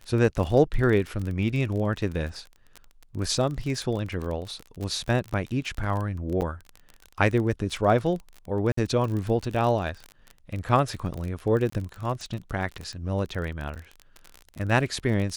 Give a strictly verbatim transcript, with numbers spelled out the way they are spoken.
so that the whole period from the Median War to this, with some peaceful intervals, was spent by each power in war, either with its rival or with its own revolted allies, and consequently afforded them constant practice in military matters, and that experience